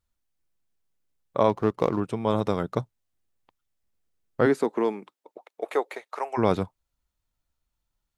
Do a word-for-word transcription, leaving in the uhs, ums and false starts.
아, 그럴까? 롤 좀만 하다 갈까? 알겠어. 그럼, 오케이, 오케이. 그런 걸로 하자.